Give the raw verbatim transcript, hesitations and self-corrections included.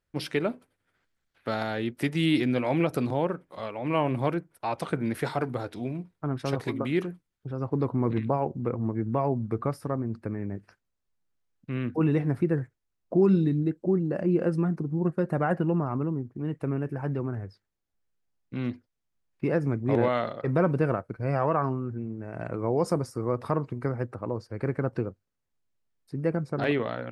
مشكلة، فيبتدي ان العملة تنهار. العملة لو انهارت اعتقد ان في حرب هتقوم انا مش عايز بشكل اخدك كبير. مش عايز اخدك هم مم. بيطبعوا ب... هم بيطبعوا بكثره من الثمانينات. مم. كل اللي احنا فيه ده، كل اللي كل اي ازمه انت بتمر فيها تبعات اللي هم عملوه من من الثمانينات لحد يومنا هذا. مم. في ازمه كبيره. هو البلد بتغرق على فكره، هي عباره عن غواصه بس اتخربت من كذا حته، خلاص هي كده كده بتغرق. بس دي كام سنه بقى. ايوه